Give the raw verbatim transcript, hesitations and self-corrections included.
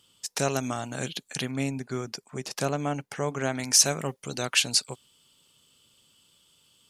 Telemann remained good, with Telemann programming several productions of